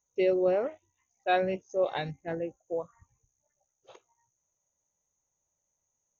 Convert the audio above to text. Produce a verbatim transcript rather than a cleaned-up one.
Stilwell, Calypso and Calico.